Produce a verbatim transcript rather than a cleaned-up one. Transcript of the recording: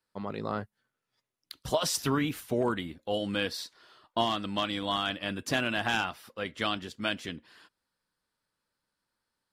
money line. Plus three forty Ole Miss on the money line, and the ten and a half, like John just mentioned.